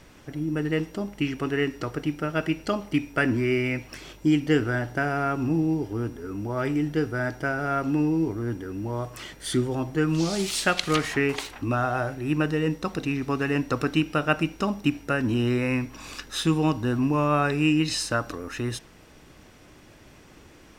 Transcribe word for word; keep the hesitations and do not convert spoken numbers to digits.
Prima del temps, petit jupon de temps, petit parapluie, petit panier. Il devint amoureux de moi, il devint amoureux de moi. Souvent de moi il s'approchait. Marie-Madeleine, ton petit jupon de laine, ton petit parapluie, ton petit panier. Souvent de moi il s'approchait.